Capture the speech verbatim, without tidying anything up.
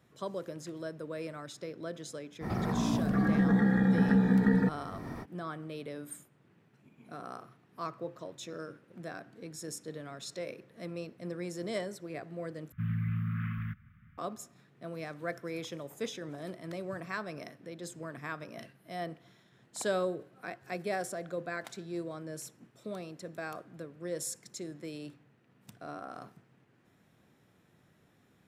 Republicans who led the way in our state legislature to just shut down the um, non-native uh, aquaculture that existed in our state. I mean, and the reason is we have more than jobs, and we have recreational fishermen, and they weren't having it. They just weren't having it. And so I, I guess I'd go back to you on this point about the risk to the uh,